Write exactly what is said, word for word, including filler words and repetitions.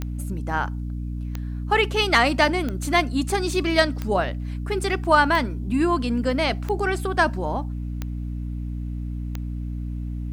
했습니다. 허리케인 아이다는 지난 이천이십일 년 구월 퀸즈를 포함한 뉴욕 인근에 폭우를 쏟아부어